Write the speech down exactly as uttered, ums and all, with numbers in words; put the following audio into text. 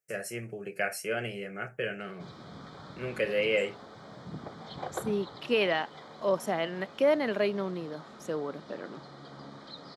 así en publicaciones y demás, pero no, nunca llegué ahí. Sí, queda, o sea, en, queda en el Reino Unido, seguro, pero no.